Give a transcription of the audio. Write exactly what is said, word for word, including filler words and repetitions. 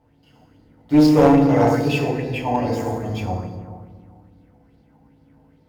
دوستان توسط شغل شما استخدام شما